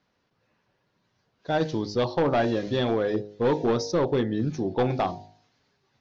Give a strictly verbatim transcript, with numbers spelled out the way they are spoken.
该组织后来演变为俄国社会民主工党。